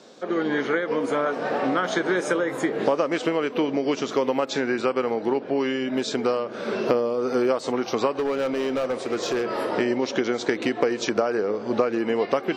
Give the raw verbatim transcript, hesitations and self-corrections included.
Zadovoljni žrebom za naše dve selekcije. Pa da, mi smo imali tu mogućnost kao domaćini da izaberemo grupu i mislim da uh, ja sam lično zadovoljan i nadam se da će i muška i ženska ekipa ići dalje u dalji nivo takmičenja.